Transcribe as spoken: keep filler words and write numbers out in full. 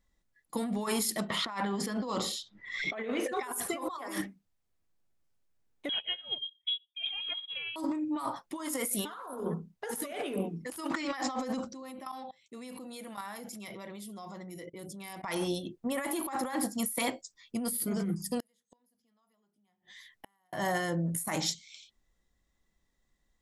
comboios a puxar os andores. Olha, isso não se mal. Muito mal. Pois é, assim. Mal? A sério? Eu sou um bocadinho mais nova do que tu, então eu ia com a minha irmã, eu, tinha, eu era mesmo nova na vida, eu tinha, pá, e, minha irmã tinha quatro anos, eu tinha sete, e na segunda, uhum. segunda vez que fomos eu tinha nove, ela tinha uh, uh, seis.